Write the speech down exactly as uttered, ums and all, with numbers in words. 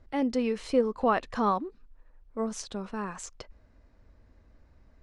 "And do you feel quite calm?" Rostov asked.